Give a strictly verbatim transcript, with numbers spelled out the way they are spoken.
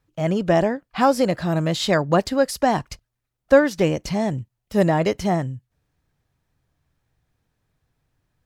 Any better? Housing economists share what to expect. Thursday at ten. Tonight at ten.